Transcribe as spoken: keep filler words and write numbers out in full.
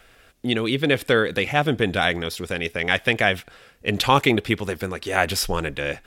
you know, even if they're, they haven't been diagnosed with anything, I think I've, in talking to people, they've been like, yeah, I just wanted to